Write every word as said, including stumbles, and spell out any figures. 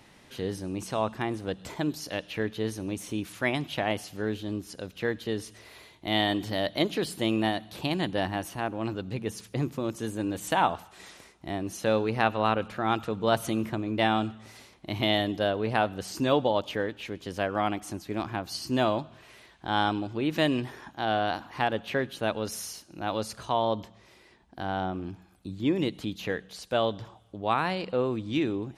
churches, and we see all kinds of attempts at churches, and we see franchise versions of churches. And uh, interesting that Canada has had one of the biggest influences in the South. And so we have a lot of Toronto blessing coming down. And uh, we have the Snowball Church, which is ironic since we don't have snow. Um, we even uh, had a church that was that was called um, Unity Church, spelled Y O U